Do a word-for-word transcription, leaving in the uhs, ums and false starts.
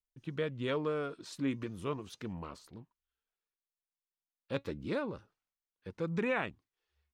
У тебя дело с лейбензоновским маслом. Это дело? Это дрянь.